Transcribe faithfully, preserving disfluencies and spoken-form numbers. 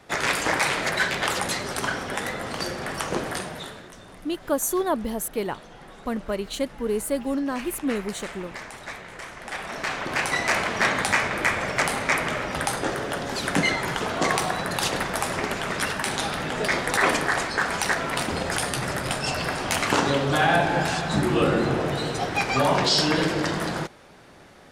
मी कसून अभ्यास केला, पण परीक्षेत पुरेसे गुण नाहीच मिळवू शकलो.